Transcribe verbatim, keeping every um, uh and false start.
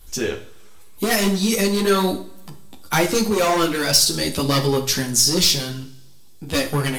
too. Yeah, and you, and you know, I think we all underestimate the level of transition that we're going to